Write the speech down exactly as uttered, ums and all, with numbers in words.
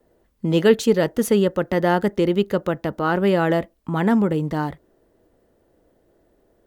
நிகழ்ச்சி ரத்து செய்யப்பட்டதாக தெரிவிக்கப்பட்ட பார்வையாளர் மனமுடைந்தார்.